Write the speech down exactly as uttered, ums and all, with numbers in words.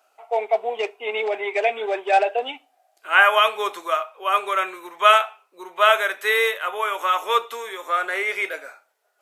Akkon qabuu jettiini walii galanii wal jaalatanii. Haa waan gootu gaa waan godhan gurbaa gurbaa gartee aboo yookaan kootu yookaan hiikii dhagaa.